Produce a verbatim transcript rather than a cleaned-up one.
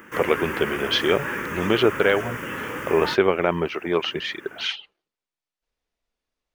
per la contaminació només atreuen en la seva gran majoria els suïcides.